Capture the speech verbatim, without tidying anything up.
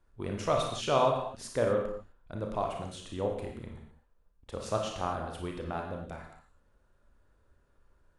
We entrust the shard, the scarab, and the parchments to your keeping, till such time as we demand them back.